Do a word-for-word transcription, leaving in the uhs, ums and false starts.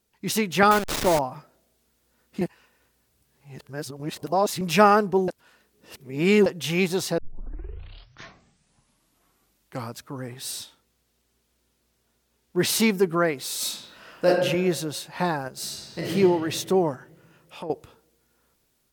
You see, John saw. He, John believed that Jesus had God's grace. Receive the grace that Jesus has, and He will restore hope.